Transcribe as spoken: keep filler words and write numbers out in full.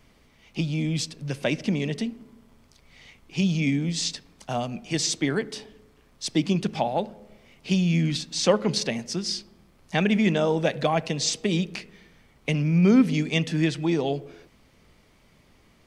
He used the faith community. He used um, his Spirit speaking to Paul. He used circumstances. How many of you know that God can speak and move you into his will